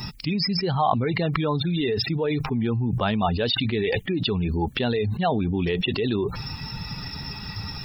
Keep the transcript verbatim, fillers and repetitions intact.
ဒီအစီအစဉ်ဟာအမေရိကန်ပြည်ထောင်စုရဲ့စီးပွားရေးဖွံ့ဖြိုးမှုပိုင်းမှာရရှိခဲ့တဲ့အတွေ့အကြုံတွေကိုပြန်လည်မျှဝေဖို့လည်းဖြစ်တယ်လို့